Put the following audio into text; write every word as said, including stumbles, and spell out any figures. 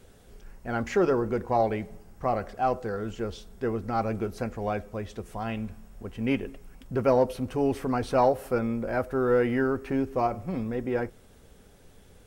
And I'm sure there were good quality products out there. It was just there was not a good centralized place to find what you needed. Developed some tools for myself, and after a year or two thought, hmm, maybe I